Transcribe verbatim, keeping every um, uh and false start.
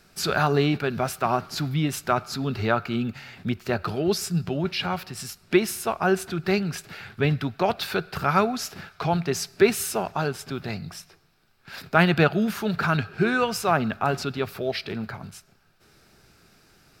zu erleben, was dazu, wie es dazu und her ging, mit der großen Botschaft, es ist besser, als du denkst. Wenn du Gott vertraust, kommt es besser, als du denkst. Deine Berufung kann höher sein, als du dir vorstellen kannst.